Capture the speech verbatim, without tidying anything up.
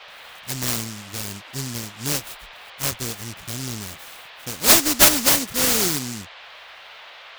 among them in the midst of their uncleanliness. So everybody's unclean!